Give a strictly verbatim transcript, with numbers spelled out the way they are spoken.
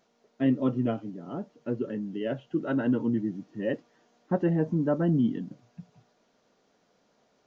Ein Ordinariat, also einen Lehrstuhl an einer Universität, hatte Hessen dabei nie inne.